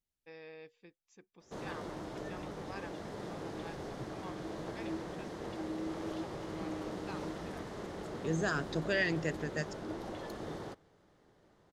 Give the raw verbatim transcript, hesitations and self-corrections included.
se, se- se possiamo, se vogliamo provare a metterlo diverso, modo, magari non c'è solo facciamo trovare l'altro. Esatto, quella è l'interpretazione.